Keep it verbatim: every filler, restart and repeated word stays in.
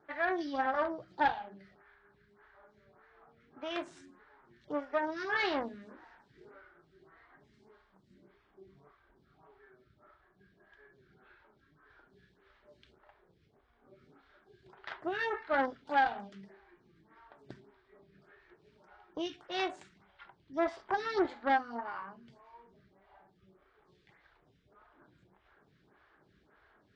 yellow egg. This is the lion. Purple egg. It is the SpongeBob.